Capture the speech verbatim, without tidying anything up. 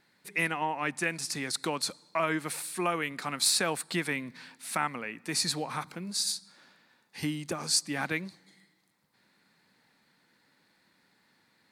in our identity as God's overflowing, kind of self-giving family. This is what happens. He does the adding.